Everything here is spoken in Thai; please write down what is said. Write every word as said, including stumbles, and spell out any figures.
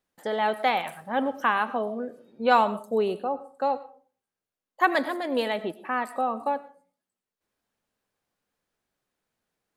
จะแล้วแต่ค่ะ ถ้าลูกค้าเขายอมคุยก็ ก็ ถ้ามัน ถ้ามันมีอะไรผิดพลาดก็ ก็